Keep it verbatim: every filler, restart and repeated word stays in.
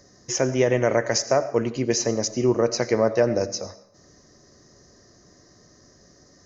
Esaldiaren arrakasta poliki bezain astiro urratsak ematean datza.